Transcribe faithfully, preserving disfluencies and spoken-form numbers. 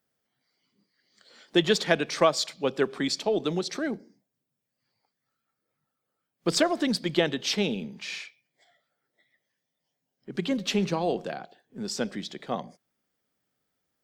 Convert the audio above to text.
They just had to trust what their priest told them was true. But several things began to change. It began to change all of that in the centuries to come.